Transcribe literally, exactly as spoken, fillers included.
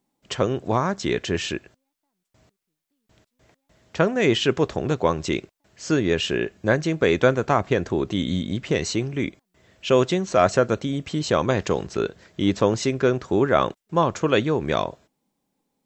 成瓦解之势。城内是不同的光景。四月时，南京北端的大片土地已一片新绿，守军撒下的第一批小麦种子已从新耕土壤冒出了幼苗。